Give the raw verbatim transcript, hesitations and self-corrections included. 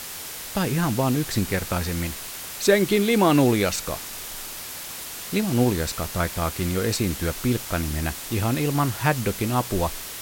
Tai ihan vaan yksinkertaisemmin, senkin limanuljaska. Limanuljaska taitaakin jo esiintyä pilkkanimenä ihan ilman Haddockin apua,